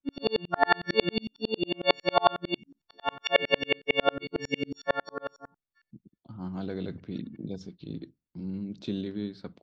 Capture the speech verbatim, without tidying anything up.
हाँ, अलग-अलग भी जैसे कि उम, चिल्ली भी सब